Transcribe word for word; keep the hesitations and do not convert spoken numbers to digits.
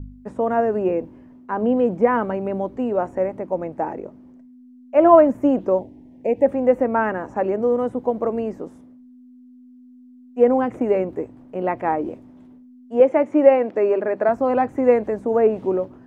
persona de bien, a mí me llama y me motiva a hacer este comentario. El jovencito, este fin de semana, saliendo de uno de sus compromisos, tiene un accidente en la calle. Y ese accidente y el retraso del accidente en su vehículo